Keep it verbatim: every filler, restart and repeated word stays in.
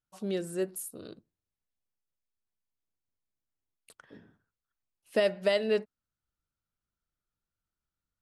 mir sitzen. Verwendet